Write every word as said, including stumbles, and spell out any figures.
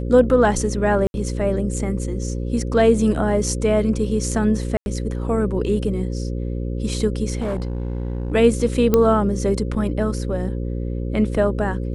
Lord Bellasis rallied his failing senses. His glazing eyes stared into his son's face with horrible eagerness. He shook his head, raised a feeble arm as though to point elsewhere, and fell back